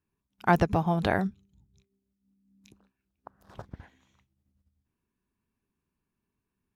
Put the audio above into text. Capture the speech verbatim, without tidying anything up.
are the beholder.